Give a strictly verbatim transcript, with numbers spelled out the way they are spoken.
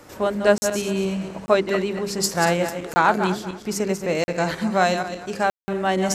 von dass die heute die Busse streiken, gar nicht, ein bisschen Ärger, weil ich habe meine